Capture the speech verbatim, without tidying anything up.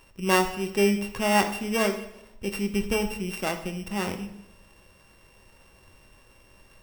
The master is going to cry out to you once, but you'll bethink yourself in time.